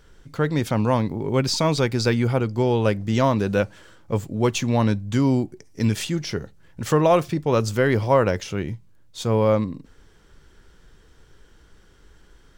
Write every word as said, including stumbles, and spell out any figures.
Correct me if I'm wrong. What it sounds like is that you had a goal like beyond it, uh, of what you want to do in the future. And for a lot of people, that's very hard, actually. So, um,